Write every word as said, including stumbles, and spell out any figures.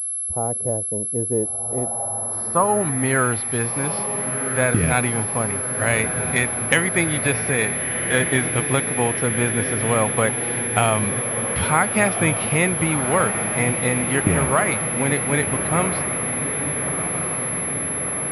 podcasting is it it so mirrors business that it's yeah. not even funny, right? It everything you just said is applicable to business as well, but um, podcasting can be work, and and you're, yeah. you're right when it when it becomes